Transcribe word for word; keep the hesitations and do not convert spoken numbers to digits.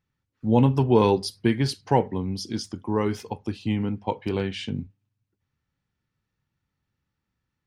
One of the world's biggest problems is the growth of the human population.